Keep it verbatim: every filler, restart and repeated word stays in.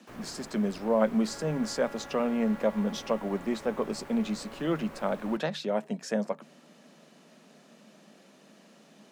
The system is right, and we're seeing the South Australian government struggle with this. They've got this energy security target, which actually I think sounds like